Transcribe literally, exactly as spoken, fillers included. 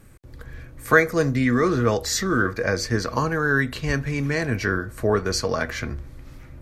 Franklin D. Roosevelt served as his honorary campaign manager for this election.